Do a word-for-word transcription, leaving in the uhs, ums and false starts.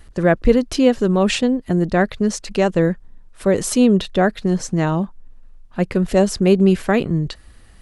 the rapidity of the motion and the darkness together, for it seemed darkness now, I confess made me frightened.